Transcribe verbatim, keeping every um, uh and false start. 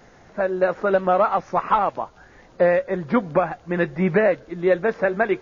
فلما رأى الصحابة الجبة من الديباج اللي يلبسها الملك